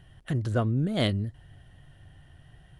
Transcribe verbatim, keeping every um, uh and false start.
and the men